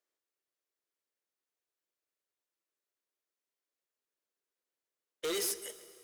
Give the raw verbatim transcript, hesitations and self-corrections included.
Eles,